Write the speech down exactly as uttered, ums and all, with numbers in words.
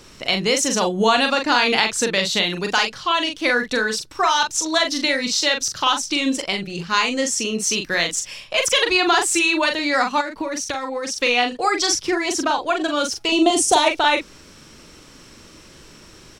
And this is a one-of-a-kind exhibition with iconic characters, props, legendary ships, costumes, and behind-the-scenes secrets. It's going to be a must-see whether you're a hardcore Star Wars fan or just curious about one of the most famous sci-fi